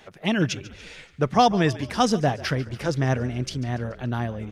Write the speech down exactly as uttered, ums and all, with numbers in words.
of energy. The problem is, because of that trait, because matter and antimatter annihilate